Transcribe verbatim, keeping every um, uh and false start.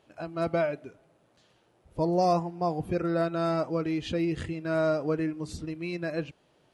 أما بعد، فاللهم اغفر لنا ولشيخنا وللمسلمين أجمعين.